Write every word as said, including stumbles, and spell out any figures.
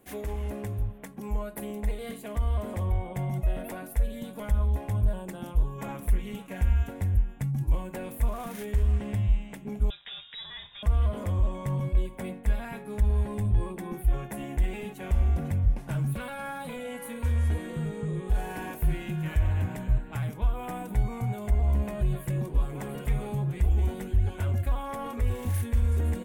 Motivation, never sleep, I wanna know Africa. Mother for me, go on, make me go, go, go, floating nature. I'm flying to Africa. I want to know if you wanna go with me. I'm coming to